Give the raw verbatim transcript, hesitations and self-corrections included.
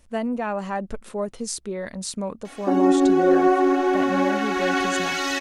Then Galahad put forth his spear and smote the foremost to the earth, that near he brake his neck.